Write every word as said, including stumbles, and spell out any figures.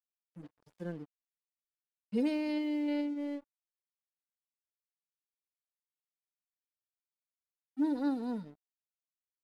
うん、するんです。へえ。うんうんうん。